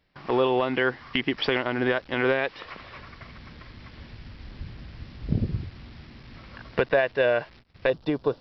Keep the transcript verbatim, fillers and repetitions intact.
a little under, a few feet per second under that. Under that. But that uh, that duplicate.